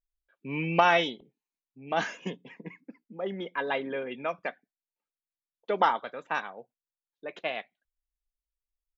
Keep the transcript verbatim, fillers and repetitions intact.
ไม่ ไม่ ไม่มีอะไรเลยนอกจาก เจ้าบ่าวกับเจ้าสาว และแขก